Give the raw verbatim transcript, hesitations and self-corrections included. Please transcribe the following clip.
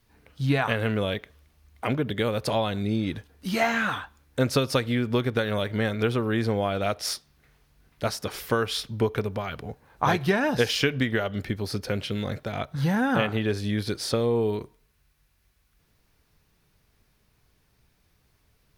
Yeah. And him be like, I'm good to go. That's all I need. Yeah. And so it's like you look at that and you're like, man, there's a reason why that's that's the first book of the Bible. Like, I guess. It should be grabbing people's attention like that. Yeah. And he just used it so...